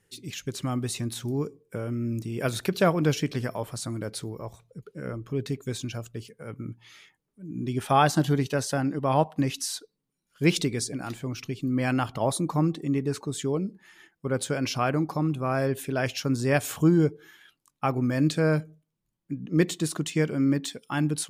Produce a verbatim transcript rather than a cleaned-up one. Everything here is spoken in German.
Ich, ich spitze mal ein bisschen zu. Ähm, die, also es gibt ja auch unterschiedliche Auffassungen dazu, auch äh, politikwissenschaftlich. Ähm, die Gefahr ist natürlich, dass dann überhaupt nichts Richtiges in Anführungsstrichen mehr nach draußen kommt in die Diskussion oder zur Entscheidung kommt, weil vielleicht schon sehr früh Argumente mitdiskutiert und mit einbezogen